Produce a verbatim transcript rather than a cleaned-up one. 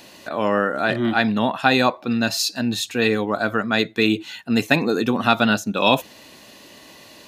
or I, mm-hmm. I'm not high up in this industry or whatever it might be, and they think that they don't have anything to offer.